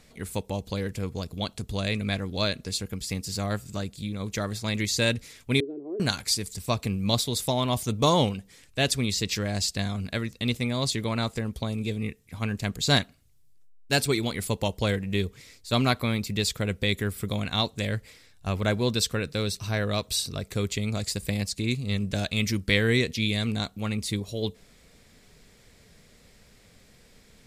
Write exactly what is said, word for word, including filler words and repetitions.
your football player to like want to play no matter what the circumstances are. Like, you know, Jarvis Landry said when he was on Hard Knocks, if the fucking muscle's falling off the bone, that's when you sit your ass down. Every anything else, you're going out there and playing, giving you one hundred ten percent. That's what you want your football player to do. So I'm not going to discredit Baker for going out there. Uh, what I will discredit those higher-ups like coaching, like Stefanski and uh, Andrew Berry at G M, not wanting to hold